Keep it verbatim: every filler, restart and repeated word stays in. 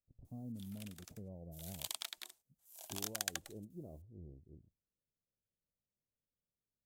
time and money to clear all that out. Right, and you know,